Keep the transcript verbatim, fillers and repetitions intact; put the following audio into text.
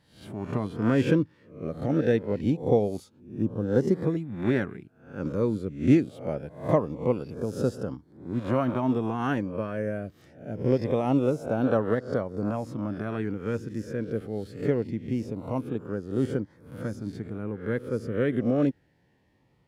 for transformation will accommodate what he calls the politically weary and those abused by the current political system. We're joined on the line by uh, a political analyst and director of the Nelson Mandela University Center for Security, Peace and Conflict Resolution, Professor Ntsikelelo Breakfast. A very good morning.